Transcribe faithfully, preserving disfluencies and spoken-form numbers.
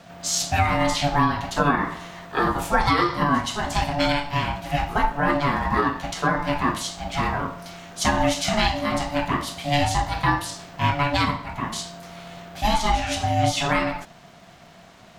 uh, Mister Ron Couture. Uh, before that, though, I just want to take a minute and give you a quick rundown about guitar pickups in general. So there's two main kinds of pickups, piezo pickups and magnetic pickups. Piezo is usually a ceramic